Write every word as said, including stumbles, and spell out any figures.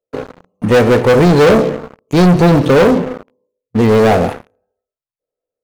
de recorrido y un punto de llegada.